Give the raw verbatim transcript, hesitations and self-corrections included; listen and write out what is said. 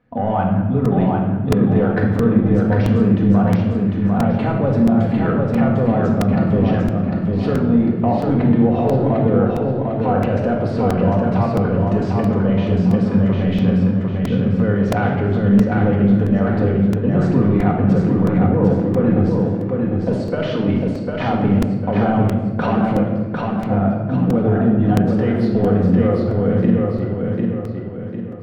on, literally, on, they are converting these emotions into money, into money. Uh, capitalizing on fear, capitalizing on vision. Certainly, also we can do a whole other podcast episode on the topic of disinformation, misinformation, misinformation, and various actors, various actors, the narrative. This literally happens everywhere in the world, but it is, but it is especially, especially happening around conflict, conflict, uh, whether in the United States or in Europe, or in Europe.